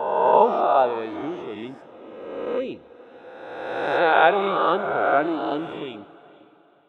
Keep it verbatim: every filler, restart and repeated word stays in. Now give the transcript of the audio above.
Hey, I don't, I'm unclean.